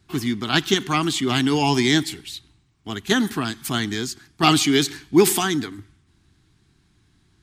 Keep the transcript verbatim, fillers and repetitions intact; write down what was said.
with you, but I can't promise you I know all the answers. What I can find is, promise you is, we'll find them.